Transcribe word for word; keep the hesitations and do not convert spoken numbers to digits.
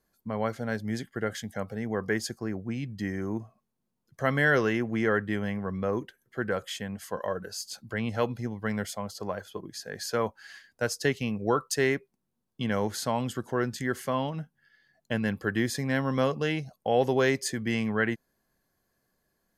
my wife and I's music production company, where basically we do, primarily we are doing remote production for artists, bringing, helping people bring their songs to life is what we say. So that's taking work tape, you know, songs recorded into your phone and then producing them remotely all the way to being ready